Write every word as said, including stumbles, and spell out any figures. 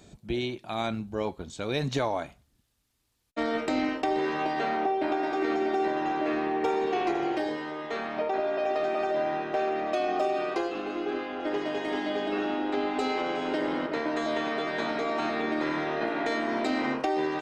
be unbroken. So enjoy.